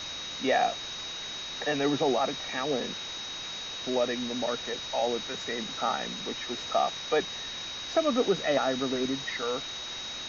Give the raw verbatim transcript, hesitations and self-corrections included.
Yeah. And there was a lot of talent flooding the market all at the same time, which was tough. But some of it was A I related, sure.